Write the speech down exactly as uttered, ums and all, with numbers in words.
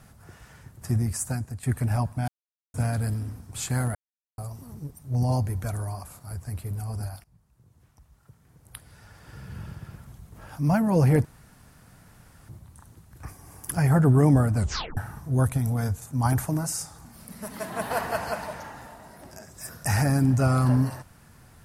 to the extent that you can help manage that and share it, uh, we'll all be better off. I think you know that. My role here, I heard a rumor that working with mindfulness. and um,